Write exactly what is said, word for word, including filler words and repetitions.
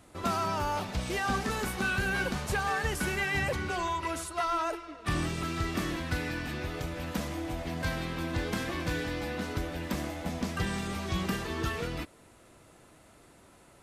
Yalnızlığın çaresini bulmuşlar.